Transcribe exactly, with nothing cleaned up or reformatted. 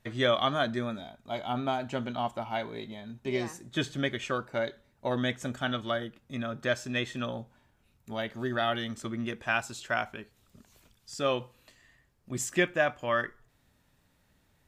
Like, yo, I'm not doing that. Like, I'm not jumping off the highway again because yeah. just to make a shortcut or make some kind of like, you know, destinational like rerouting so we can get past this traffic. So we skipped that part.